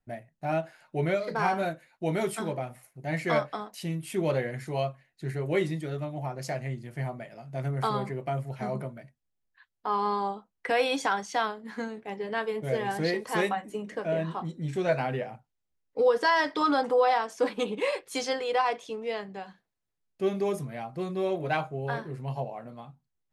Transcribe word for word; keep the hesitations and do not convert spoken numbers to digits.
没，他我没有他是吧？们我没有去过嗯班夫，但是嗯嗯听去过的人说，就是我已经觉得温哥华的夏天已经非常美了，但他们说这嗯个班夫还要嗯，更美。哦，可以想象，感觉那边自对，然生态所以所以环境特别呃，好。你你住在哪里啊？我在多伦多呀，所以其实离得还挺远的。多伦多怎么样？多伦多五大湖有嗯。什么好玩的吗？